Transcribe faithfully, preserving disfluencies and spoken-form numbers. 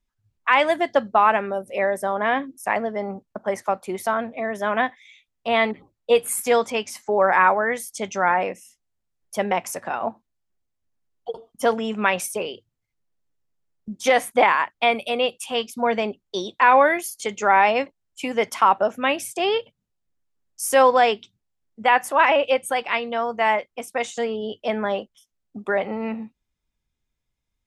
I live at the bottom of Arizona. So I live in a place called Tucson, Arizona, and it still takes four hours to drive to Mexico to leave my state. Just that. And and it takes more than eight hours to drive to the top of my state. So like that's why it's like I know that especially in like Britain